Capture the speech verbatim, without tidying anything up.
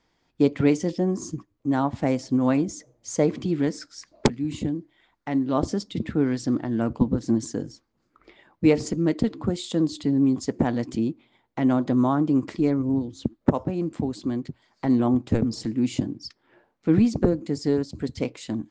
Yet residents now face noise, safety risks, pollution, and losses to tourism and local businesses. We have submitted questions to the municipality and are demanding clear rules, proper enforcement, and long-term solutions. Voorheesburg deserves protection,